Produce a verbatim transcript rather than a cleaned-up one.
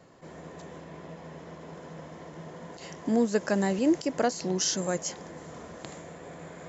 музыка новинки прослушивать